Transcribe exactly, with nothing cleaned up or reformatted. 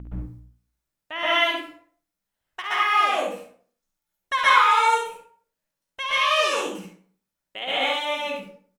Bag! Bag! Bag! Bag! Bag!